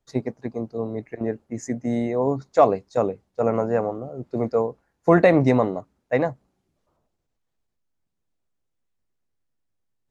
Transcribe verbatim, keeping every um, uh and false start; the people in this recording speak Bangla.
সেক্ষেত্রে কিন্তু মিড রেঞ্জের পিসি দিয়েও চলে চলে চলে না যে এমন না। তুমি তো ফুল টাইম গেমার না, তাই না?